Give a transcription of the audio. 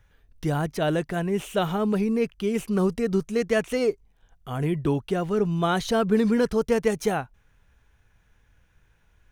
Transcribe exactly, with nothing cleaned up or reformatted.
त्या चालकाने सहा महिने केस नव्हते धुतले त्याचे आणि डोक्यावर माशा भिणभिणत होत्या त्याच्या.